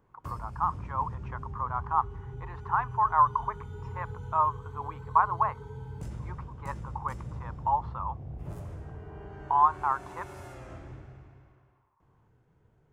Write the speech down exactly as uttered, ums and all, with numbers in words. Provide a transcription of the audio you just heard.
Pro dot com, Joe at Checo Pro dot com. It is time for our quick tip of the week. And by the way, you can get the quick tip also on our tips